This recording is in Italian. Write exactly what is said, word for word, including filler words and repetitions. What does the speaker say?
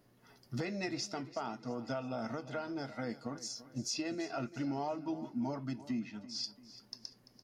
Venne ristampato dalla Roadrunner Records insieme al primo album Morbid Visions.